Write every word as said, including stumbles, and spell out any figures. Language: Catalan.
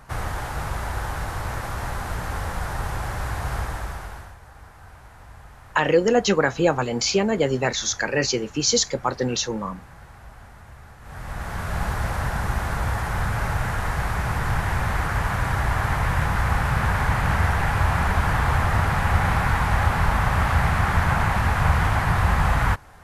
Arreu de la geografia valenciana hi ha diversos carrers i edificis que porten el seu nom.